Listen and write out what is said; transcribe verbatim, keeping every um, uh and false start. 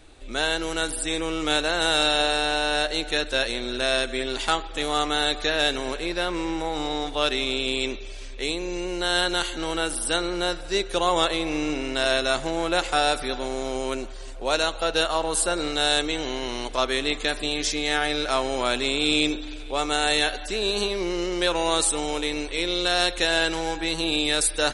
ما ننزل الملائكة إلا بالحق وما كانوا إذا منظرين إنا نحن نزلنا الذكر وإنا له لحافظون ولقد أرسلنا من قبلك في شيع الأولين وما يأتيهم من رسول إلا كانوا به يستهزئون